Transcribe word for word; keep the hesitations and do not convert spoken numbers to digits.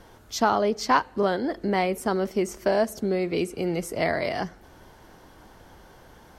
Charlie Chaplin made some of his first movies in this area.